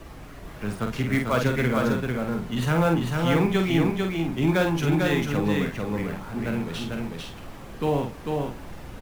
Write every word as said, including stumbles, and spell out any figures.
그래서 깊이 빠져들어가는, 빠져들어가는 이상한 이상한 기형적인, 기형적인 인간 존재의 경험을, 경험을 한다는 것이죠. 또 또